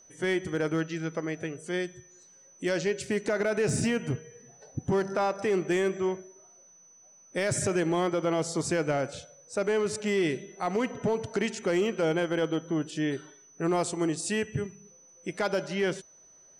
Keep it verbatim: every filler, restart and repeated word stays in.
feito, o vereador Dida também tem feito, e a gente fica agradecido por estar atendendo essa demanda da nossa sociedade. Sabemos que há muito ponto crítico ainda, né, vereador Tucci, no nosso município, e cada dia